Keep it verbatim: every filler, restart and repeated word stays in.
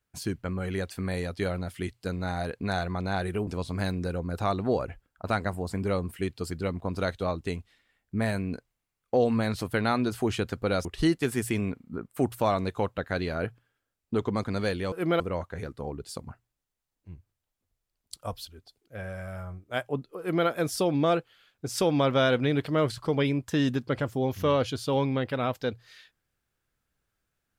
supermöjlighet för mig att göra den här flytten när, när man är i ro till vad som händer om ett halvår. Att han kan få sin drömflytt och sitt drömkontrakt och allting. Men om Enzo Fernandez fortsätter på det här hittills i sin fortfarande korta karriär, då kommer man kunna välja att menar, vraka helt och hållet i sommar. Mm. Absolut. Eh, och, och jag menar, en sommar en sommarvärvning, då kan man också komma in tidigt, man kan få en försäsong, man kan ha haft en